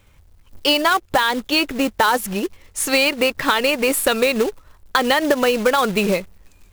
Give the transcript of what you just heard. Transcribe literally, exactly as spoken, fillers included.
ਇਹਨਾਂ ਪੈਨਕੇਕ ਦੀ ਤਾਜ਼ਗੀ ਸਵੇਰ ਦੇ ਖਾਣੇ ਦੇ ਸਮੇਂ ਨੂੰ ਆਨੰਦਮਈ ਬਣਾਉਂਦੀ ਹੈ।